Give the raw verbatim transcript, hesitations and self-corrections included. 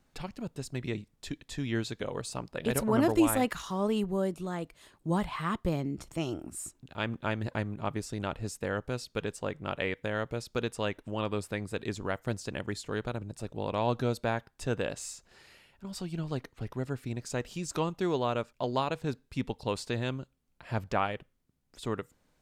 talked about this maybe a, two two years ago or something. It's I don't one remember of these why. Like Hollywood like what happened things. I'm I'm I'm obviously not his therapist, but it's like not a therapist, but it's like one of those things that is referenced in every story about him, and it's like, well, it all goes back to this. And also, you know, like like River Phoenix side, he's gone through a lot of a lot of his people close to him have died sort of